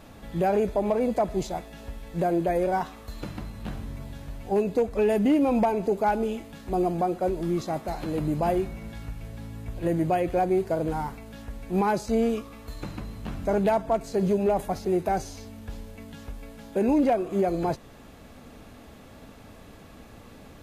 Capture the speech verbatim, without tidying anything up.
dari pemerintah pusat dan daerah untuk lebih membantu kami mengembangkan wisata lebih baik, lebih baik lagi karena masih terdapat sejumlah fasilitas penunjang yang masih